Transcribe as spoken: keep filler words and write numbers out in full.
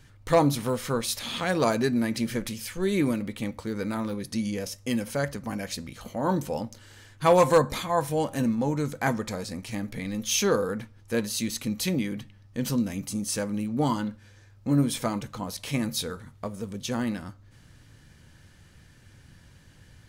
Problems were first highlighted in nineteen fifty-three when it became clear that not only was D E S ineffective, might actually be harmful. However, a powerful and emotive advertising campaign ensured that its use continued until nineteen seventy-one, when it was found to cause cancer of the vagina.